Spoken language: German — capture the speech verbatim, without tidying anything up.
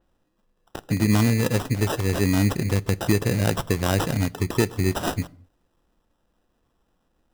Und die mangelnde öffentliche Resonanz interpretierte er als Beweis einer kulturpolitischen